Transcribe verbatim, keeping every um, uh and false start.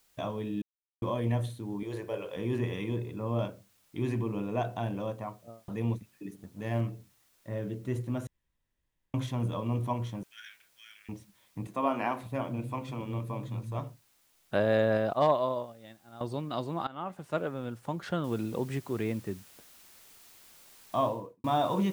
او اليو اي نفسه يوزبل اللي هو يوزبل ولا لا، اللي هو تعرف اه. تستخدمه سهل الاستخدام. آه، بتست مثلا فانكشنز او نون فانكشنز. انت طبعا عارف الفرق بين الفانكشن والنون فانكشن، صح؟ اه اه آه، يعني انا اظن اظن انا اعرف الفرق بين الفانكشن والاوبجكت اورينتد. اه، ما اوبجكت